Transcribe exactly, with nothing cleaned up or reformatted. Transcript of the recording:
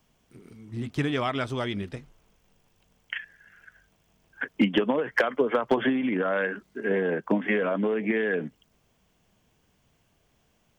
y quiere llevarle a su gabinete. Y yo no descarto esas posibilidades, eh, considerando de que